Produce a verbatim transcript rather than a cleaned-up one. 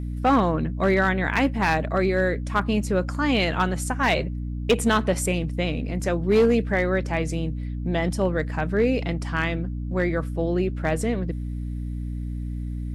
phone or you're on your iPad or you're talking to a client on the side, it's not the same thing. And so really prioritizing mental recovery and time where you're fully present with